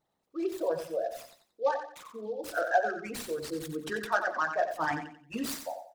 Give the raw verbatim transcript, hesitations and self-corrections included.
Resource list. What tools or other resources would your target market find useful?